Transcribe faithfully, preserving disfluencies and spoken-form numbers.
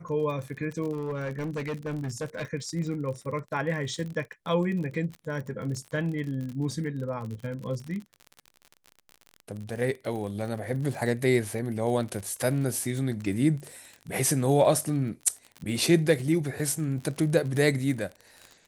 هو فكرته جامدة جدا، بالذات آخر سيزون لو اتفرجت عليه هيشدك قوي إنك أنت هتبقى مستني الموسم اللي بعده، فاهم قصدي؟ طب ده رايق أوي والله، انا بحب الحاجات دي، فاهم؟ اللي هو انت تستنى السيزون الجديد بحيث ان هو اصلا بيشدك ليه، وبتحس ان انت بتبدأ بداية جديدة.